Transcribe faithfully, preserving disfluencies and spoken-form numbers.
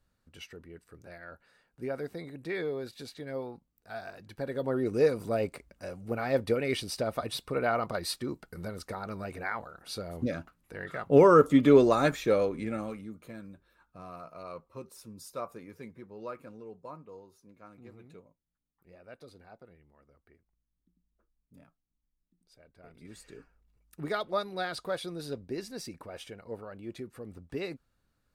distribute from there. The other thing you could do is just, you know, uh, depending on where you live, like uh, when I have donation stuff, I just put it out on my stoop and then it's gone in like an hour. So yeah, there you go. Or if you do a live show, you know, you can uh, uh, put some stuff that you think people like in little bundles and you kind of give mm-hmm. it to them. Yeah, that doesn't happen anymore though, Pete. Yeah. Sad times. It used to. We got one last question. This is a businessy question over on YouTube from The Big.